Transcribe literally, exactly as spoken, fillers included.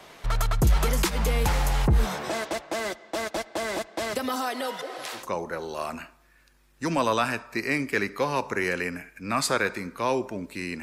Kaudellaan Jumala lähetti enkeli Gabrielin Nasaretin kaupunkiin